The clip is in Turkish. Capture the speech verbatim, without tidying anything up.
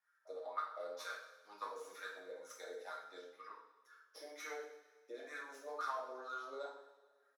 olmak bence burada vazifelememiz gereken bir durum. Çünkü birbirimizin o kamburlarını